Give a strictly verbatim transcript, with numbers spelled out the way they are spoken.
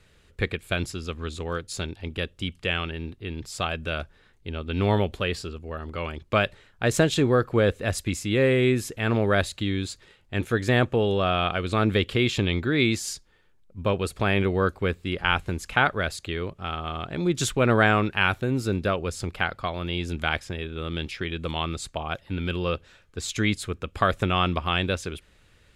picket fences of resorts and, and get deep down in inside the, you know, the normal places of where I'm going. But I essentially work with S P C As, animal rescues. And for example, uh, I was on vacation in Greece, but was planning to work with the Athens Cat Rescue. Uh, and we just went around Athens and dealt with some cat colonies and vaccinated them and treated them on the spot in the middle of the streets with the Parthenon behind us. It was